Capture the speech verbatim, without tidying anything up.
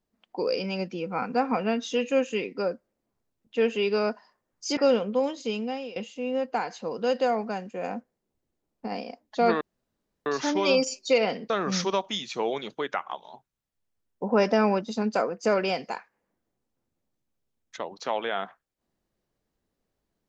鬼那个地方，但好像其实就是一个就是一个寄各种东西，应该也是一个打球的地儿，我感觉。哎呀，叫 tennis gym。但是说到壁球，嗯、你会打吗？不会，但是我就想找个教练打。找个教练。